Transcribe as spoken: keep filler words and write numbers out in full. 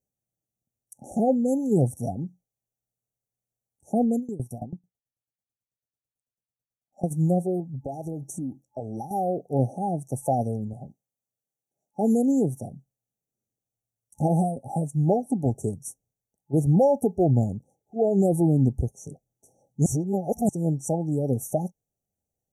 how many of them, how many of them have never bothered to allow or have the Father in the home? How many of them have, have multiple kids with multiple men who are never in the picture? You know, I understand some of the other factors